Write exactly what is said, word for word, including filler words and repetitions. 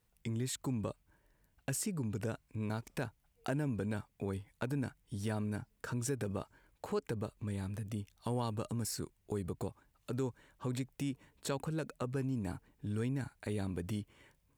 ꯏꯪꯂꯤꯁꯀꯨꯝꯕ ꯑꯁꯤꯒꯨꯝꯕꯗ ꯉꯥꯛꯇ ꯑꯅꯝꯕꯅ ꯑꯣꯏ ꯑꯗꯨꯅ ꯌꯥꯝꯅ ꯈꯪꯖꯗꯕ ꯈꯣꯠꯇꯕ ꯃꯌꯥꯝꯗꯗꯤ ꯑꯋꯥꯕ ꯑꯃꯁꯨ ꯑꯣꯏꯕꯀꯣ ꯑꯗꯣ ꯍꯧꯖꯤꯛꯇꯤ ꯆꯥꯎꯈꯠꯂꯛꯑꯕꯅꯤꯅ ꯂꯣꯏꯅ ꯑꯌꯥꯝꯕꯗꯤ